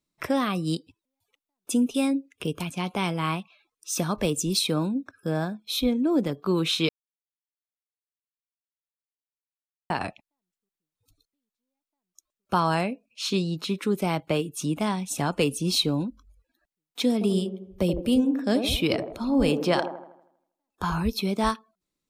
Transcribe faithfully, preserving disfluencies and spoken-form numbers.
柯阿姨，今天给大家带来小北极熊和驯鹿的故事。宝儿是一只住在北极的小北极熊，这里被冰和雪包围着。宝儿觉得